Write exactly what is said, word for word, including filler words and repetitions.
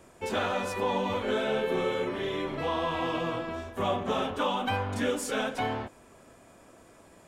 Task for everyone, from the dawn till set.